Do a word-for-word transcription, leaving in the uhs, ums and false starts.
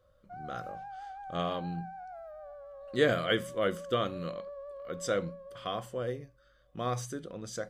matter. Um, yeah, I've I've done. I'd say I'm halfway mastered on the second